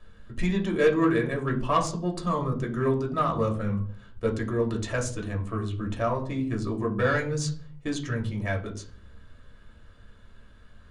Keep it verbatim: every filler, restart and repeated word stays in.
repeated to Edward in every possible tone that the girl did not love him, that the girl detested him for his brutality, his overbearingness, his drinking habits.